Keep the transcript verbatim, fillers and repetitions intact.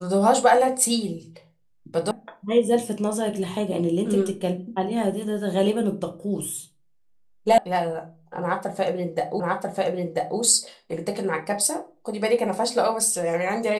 تدوهاش بقى لا تقيل. بدوها. عايزه الفت نظرك لحاجه، ان اللي انت مم. بتتكلمي عليها دي ده, ده غالبا الدقوس. لا لا لا، انا عارفه الفرق بين الدقوس انا عارفه الفرق بين الدقوس اللي بيتاكل مع الكبسه. خدي بالك انا فاشله اه، بس يعني عندي